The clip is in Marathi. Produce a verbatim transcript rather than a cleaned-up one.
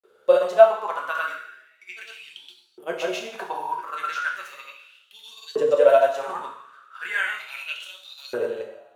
पंजाब प्रांतातील आणखीक बहु प्रदेशांत हरियाणा भारताचा